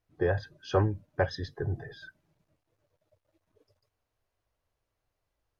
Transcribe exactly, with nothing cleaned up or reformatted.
son persistentes.